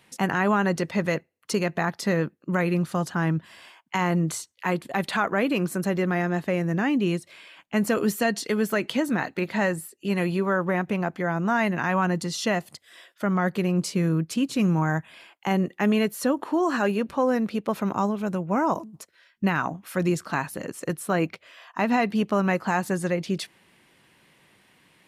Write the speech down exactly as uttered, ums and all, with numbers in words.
and I wanted to pivot to get back to writing full time. And I, I've taught writing since I did my M F A in the nineties. And so it was such, it was like kismet because, you know, you were ramping up your online and I wanted to shift from marketing to teaching more. And I mean, it's so cool how you pull in people from all over the world now for these classes. It's like, I've had people in my classes that I teach